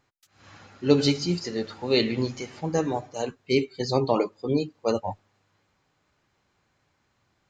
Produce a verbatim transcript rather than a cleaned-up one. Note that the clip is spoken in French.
L'objectif est de trouver l'unité fondamentale P présente dans le premier quadrant.